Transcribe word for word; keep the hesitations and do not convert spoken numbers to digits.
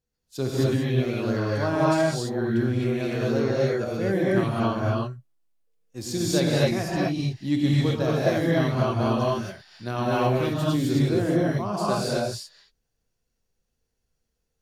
So if you're doing another layer of glass or you're doing another layer of the fairy compound, as soon as I get heat, you can put that fairy compound on there. Now, when it comes to the fairing process,